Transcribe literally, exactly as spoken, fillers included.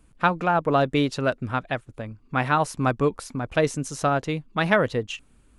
How glad will I be to let them have everything. My house, my books, my place in society, my heritage.